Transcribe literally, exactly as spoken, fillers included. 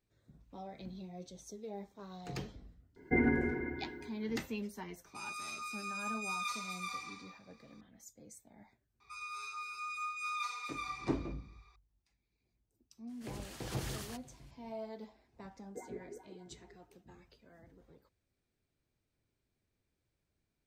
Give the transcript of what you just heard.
while we're in here just to verify. Yeah, kind of the same size closet. So not a walk-in, but you do have a good amount of space there. All right, so let's head back downstairs and check out the backyard really quick.